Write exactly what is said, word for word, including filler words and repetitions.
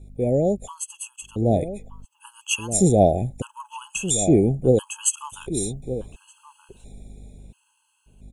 Pharaoh, alike. Chances are that what will interest you will interest others.